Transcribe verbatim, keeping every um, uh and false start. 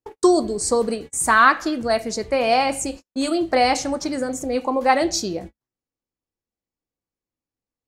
tudo sobre saque do F G T S e o empréstimo utilizando esse meio como garantia.